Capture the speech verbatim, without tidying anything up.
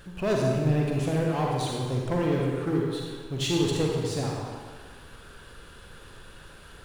Pleasant, he met a Confederate officer with a party of recruits when she was taken south.